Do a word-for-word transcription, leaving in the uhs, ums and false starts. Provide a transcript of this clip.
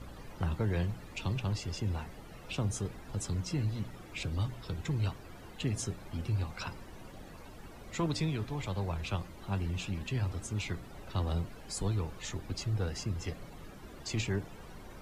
哪个人常常写信来，上次他曾建议什么很重要，这次一定要看。说不清有多少的晚上，哈林是以这样的姿势看完所有数不清的信件。其实